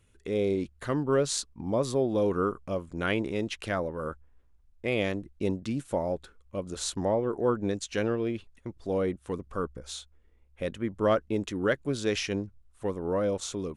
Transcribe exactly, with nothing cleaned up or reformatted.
a cumbrous muzzle loader of nine inch caliber, and in default of the smaller ordnance generally employed for the purpose, had to be brought into requisition for the royal salute.